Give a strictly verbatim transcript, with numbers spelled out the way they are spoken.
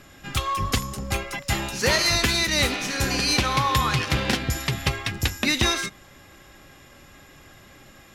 Say you need him to lean on. You just